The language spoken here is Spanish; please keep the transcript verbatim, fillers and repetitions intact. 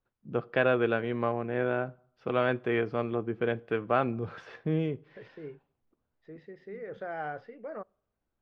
dos caras de la misma moneda, solamente que son los diferentes bandos. Sí, Eh, Sí, sí, sí, sí, o sea, sí, bueno.